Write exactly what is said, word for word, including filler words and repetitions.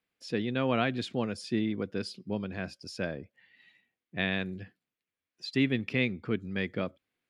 say, you know what, I just want to see what this woman has to say. And Stephen King couldn't make up